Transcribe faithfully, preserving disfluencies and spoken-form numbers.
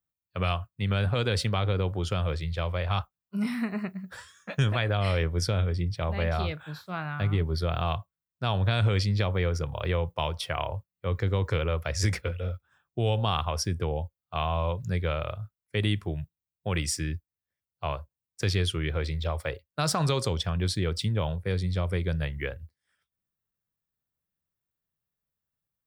有没有？你们喝的星巴克都不算核心消费哈，麦当劳也不算核心消费啊 ，Nike 也不算啊 ，Nike 也不算啊。那我们看核心消费有什么？有宝乔，有可口可乐、百事可乐、沃尔玛、好事多，然后那个飞利浦、莫里斯，哦，这些属于核心消费。那上周走强就是有金融、非核心消费跟能源。